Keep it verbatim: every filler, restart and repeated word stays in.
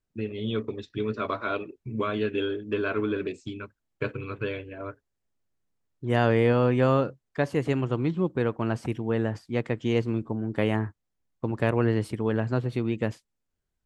de niño con mis primos a bajar guayas del, del árbol del vecino, que hasta nos regañaba. Ya veo, yo casi hacíamos lo mismo, pero con las ciruelas, ya que aquí es muy común que haya como que árboles de ciruelas. No sé si ubicas.